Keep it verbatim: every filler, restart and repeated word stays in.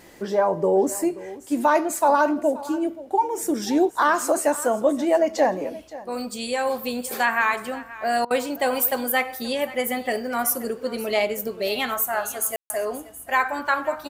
o Gel Doce, que vai nos falar um pouquinho como surgiu a associação. Bom dia, Letiane. Bom dia, ouvintes da rádio. Uh, hoje, então, estamos aqui representando o nosso grupo de Mulheres do Bem, a nossa associação, para contar um pouquinho